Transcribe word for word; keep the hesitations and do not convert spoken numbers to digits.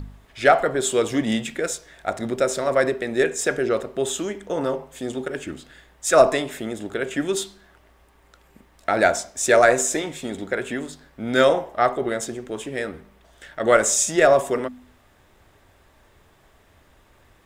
Já para pessoas jurídicas, a tributação ela vai depender se a P J possui ou não fins lucrativos. Se ela tem fins lucrativos, aliás, se ela é sem fins lucrativos, não há cobrança de imposto de renda. Agora, se ela for uma